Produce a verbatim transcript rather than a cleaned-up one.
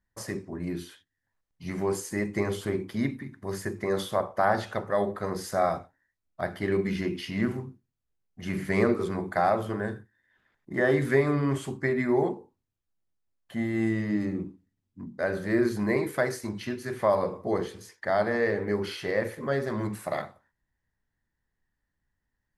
passei por isso, de você ter a sua equipe, você tem a sua tática para alcançar aquele objetivo, de vendas no caso, né? E aí vem um superior que às vezes nem faz sentido, você fala, poxa, esse cara é meu chefe, mas é muito fraco.